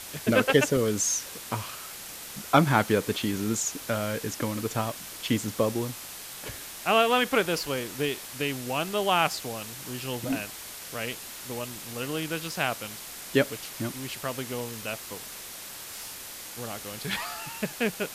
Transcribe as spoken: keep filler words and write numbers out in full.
No, queso is. Oh, I'm happy that the cheese is uh, is going to the top. Cheese is bubbling. Uh, let me put it this way: they they won the last one, regional mm-hmm. event, right? The one literally that just happened. Yep. Which yep. we should probably go in depth, but we're not going to.